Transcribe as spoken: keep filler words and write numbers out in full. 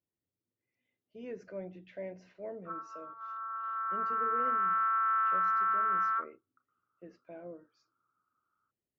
He is going to transform himself into the wind just to demonstrate his powers.